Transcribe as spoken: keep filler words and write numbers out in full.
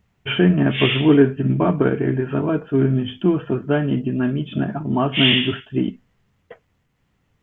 Решение позволит Зимбабве реализовать свою мечту о создании динамичной алмазной индустрии.